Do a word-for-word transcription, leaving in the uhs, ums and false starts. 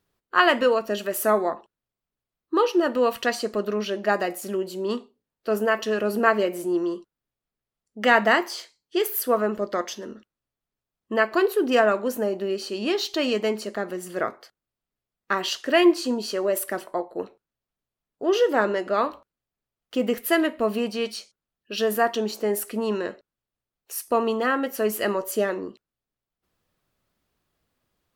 Ale było też wesoło. Można było w czasie podróży gadać z ludźmi, to znaczy rozmawiać z nimi. Gadać jest słowem potocznym. Na końcu dialogu znajduje się jeszcze jeden ciekawy zwrot. Aż kręci mi się łezka w oku. Używamy go, kiedy chcemy powiedzieć, że za czymś tęsknimy. Wspominamy coś z emocjami.